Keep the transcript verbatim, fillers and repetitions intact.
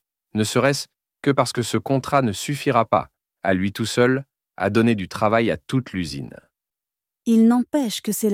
Ne serait-ce que parce que ce contrat ne suffira pas, à lui tout seul, à donner du travail à toute l'usine. Il n'empêche que c'est